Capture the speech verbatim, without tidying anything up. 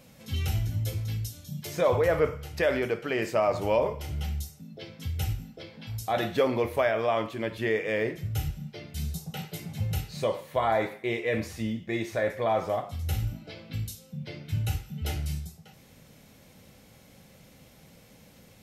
So we have to tell you the place as well. At the Jungle Fire Lounge in a J A. Sub five A M C Bayside Plaza.